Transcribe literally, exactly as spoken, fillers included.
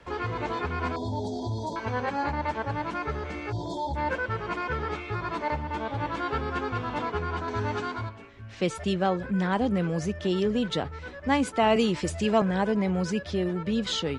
Festival narodne muzike Ilidža, najstariji festival narodne muzike u bivšoj